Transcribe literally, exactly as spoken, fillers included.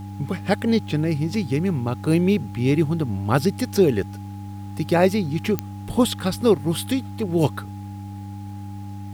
بہٕ ہیٚکہٕ نہٕ چنئی ہنٛز ییمہِ مقٲمی بیئرِ ہُند مزٕ تہِ ژٲلِتھ تکیاز یہ چھ پوٚس کھسنہٕ روٚستُے تہِ ووکھٕ۔